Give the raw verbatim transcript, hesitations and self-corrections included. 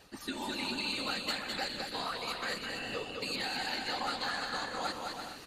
سوري وتحبا صالحا نؤتها أجرها مرة